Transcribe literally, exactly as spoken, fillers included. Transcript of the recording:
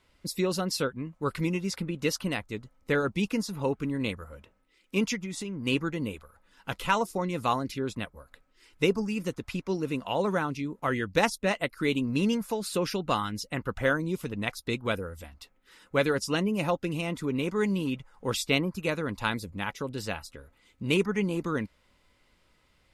feels uncertain, where communities can be disconnected, there are beacons of hope in your neighborhood. Introducing Neighbor to Neighbor, a California volunteers network. They believe that the people living all around you are your best bet at creating meaningful social bonds and preparing you for the next big weather event. Whether it's lending a helping hand to a neighbor in need or standing together in times of natural disaster, Neighbor to Neighbor and